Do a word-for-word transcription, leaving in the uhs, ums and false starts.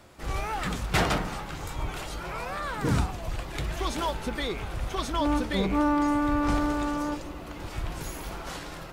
'Twas not to be. 'Twas not to be.